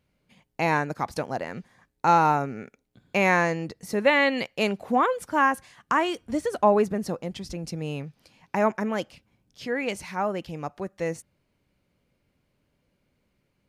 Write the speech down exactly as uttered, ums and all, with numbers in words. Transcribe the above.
and the cops don't let him. Um, and so then in Kwan's class, I this has always been so interesting to me. I, I'm like curious how they came up with this.